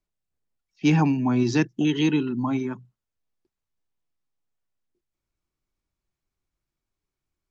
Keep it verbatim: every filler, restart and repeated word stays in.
فيها مميزات ايه غير المية؟